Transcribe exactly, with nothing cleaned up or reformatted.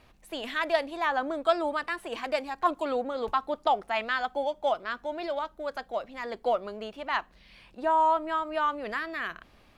สี่ห้าเดือนที่แล้วแล้วมึงก็รู้มาตั้งสี่ห้าเดือนที่แล้วตอนกูรู้มึงรู้ปะกูตกใจมากแล้วกูก็โกรธมากกูไม่รู้ว่ากูจะโกรธพี่นัทหรือโกรธมึงดีที่แบบยอมยอมยอมอยู่นั่นน่ะ